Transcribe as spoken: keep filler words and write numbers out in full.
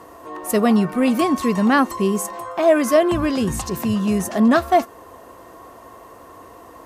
So when you breathe in through the mouthpiece, air is only released if you use enough effort